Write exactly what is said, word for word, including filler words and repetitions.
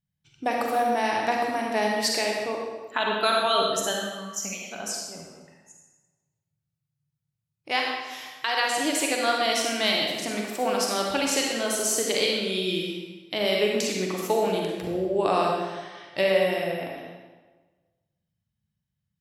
Hvad kunne man, hvad kunne man være nysgerrig på? Har du godt råd, hvis der er nogen, der tænker, jeg vil også lave podcast? Ja, ej, der er helt sikkert noget med, sådan med for eksempel mikrofon og sådan noget. Prøv lige at sætte det ned, så sætter jeg ind i, øh, hvilken type mikrofon I vil bruge, og øh,